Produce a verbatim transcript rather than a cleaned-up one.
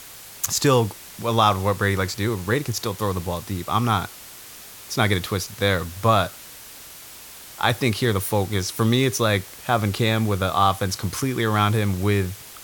still allowed what Brady likes to do. Brady can still throw the ball deep. I'm not, let's not get it twisted there. But I think here the focus, for me, it's like having Cam with an offense completely around him with